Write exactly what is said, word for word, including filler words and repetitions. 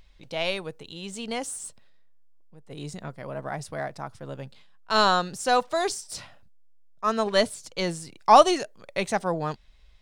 day with the easiness. With the easy, okay, whatever. I swear I talk for a living. Um, so first on the list is all these, except for one.